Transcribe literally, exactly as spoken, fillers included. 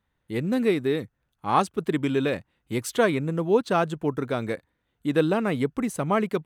என்னங்க இது! ஆஸ்பத்திரி பில்லுல எக்ஸ்ட்ரா என்னென்னவோ சார்ஜ் போட்டிருக்காங்க, இதெல்லாம் நான் எப்படி சமாளிக்கப்